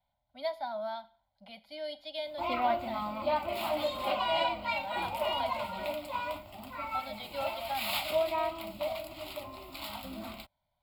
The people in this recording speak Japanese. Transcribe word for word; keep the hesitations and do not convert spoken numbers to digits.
皆さんは月曜一元の日がないので、この授業時間内